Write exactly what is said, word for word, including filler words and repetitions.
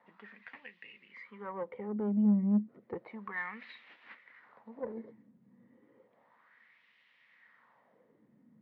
the different colored babies. You got a little pale baby underneath the two browns. Or